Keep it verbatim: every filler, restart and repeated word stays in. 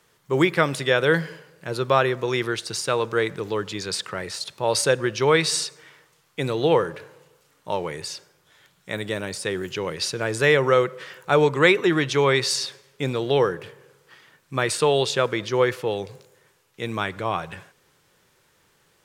But we come together as a body of believers to celebrate the Lord Jesus Christ. Paul said, rejoice in the Lord always. And again, I say rejoice. And Isaiah wrote, I will greatly rejoice in the Lord. My soul shall be joyful in my God.